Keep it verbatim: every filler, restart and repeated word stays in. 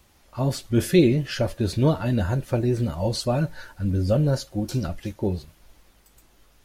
Aufs Buffet schafft es nur eine handverlesene Auswahl an besonders guten Aprikosen.